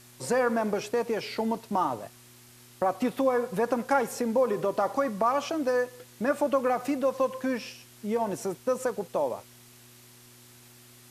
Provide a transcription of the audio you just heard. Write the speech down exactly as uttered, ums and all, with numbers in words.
zerë me mbështetje shumë të madhe. Pra ti thuaj vetëm kaq simboli do takoj Bashën dhe me fotografi do thot ky është Joni, se të se kuptova.